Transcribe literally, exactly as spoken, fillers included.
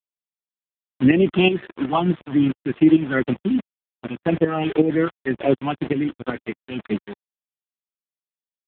In any case, once the proceedings are complete, the temporary order is automatically effective.